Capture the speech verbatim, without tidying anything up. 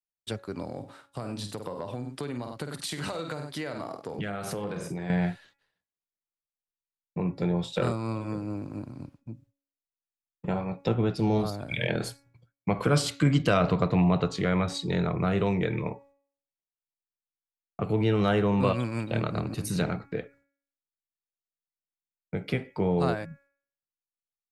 弱の感じとかが本当に全く違う楽器やなと。いやそうですね、本当におっしゃる。うん、いや全く別物ですね、はい。まあ、クラシックギターとかともまた違いますしね、ナイロン弦のアコギのナイロンバージョンみたいな、鉄じゃなくて結構、はい